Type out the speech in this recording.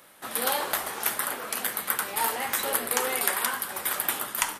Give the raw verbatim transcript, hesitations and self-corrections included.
Good. Yeah, let's go to Gorilla.